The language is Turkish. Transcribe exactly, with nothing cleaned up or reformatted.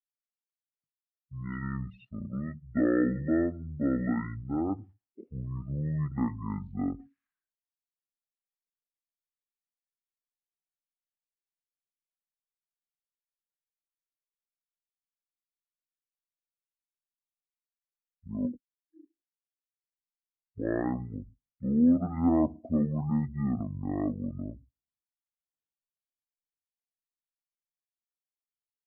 Yeni bir soru. Daldan dala iner, kuyruğuyla gezer. Yok. Maymun. Doğru cevap kabul ediyorum ya bunu.